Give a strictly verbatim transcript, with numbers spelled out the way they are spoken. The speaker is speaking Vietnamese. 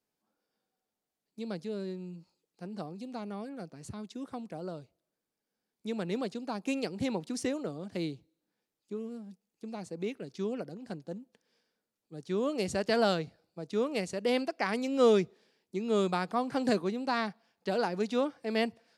Nhưng mà chưa thỉnh thoảng chúng ta nói là tại sao Chúa không trả lời. Nhưng mà nếu mà chúng ta kiên nhẫn thêm một chút xíu nữa thì Chúa, chúng ta sẽ biết là Chúa là đấng thành tín. Và Chúa Ngài sẽ trả lời. Và Chúa Ngài sẽ đem tất cả những người, những người bà con thân thực của chúng ta trở lại với Chúa. Amen.